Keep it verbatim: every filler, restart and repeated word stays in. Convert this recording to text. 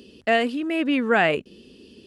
Uh, he may be right.